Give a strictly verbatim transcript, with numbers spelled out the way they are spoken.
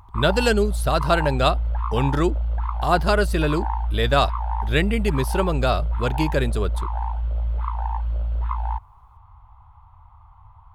నదులను సాధారణంగా ఒండ్రు, ఆధారశిలలు లేదా రెండింటి మిశ్రమంగా వర్గీకరించవచ్చు.